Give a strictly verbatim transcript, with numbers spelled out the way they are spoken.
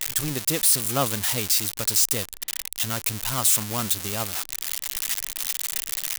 Between the depths of love and hate is but a step, and I can pass from one to the other.